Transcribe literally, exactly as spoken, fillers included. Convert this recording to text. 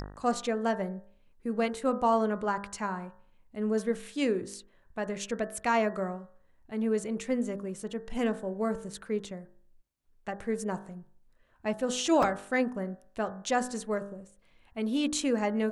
Kostya Levin, who went to a ball in a black tie and was refused by the Strubetskaya girl, and who is intrinsically such a pitiful, worthless creature. That proves nothing. I feel sure Franklin felt just as worthless, and he too had no